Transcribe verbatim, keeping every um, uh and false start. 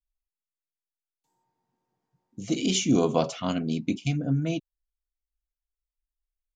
The issue of autonomy became a major